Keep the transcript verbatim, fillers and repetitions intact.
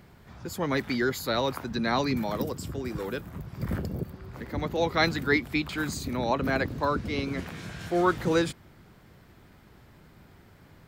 This one might be your style. It's the Denali model. It's fully loaded. They come with all kinds of great features, you know, automatic parking, forward collision.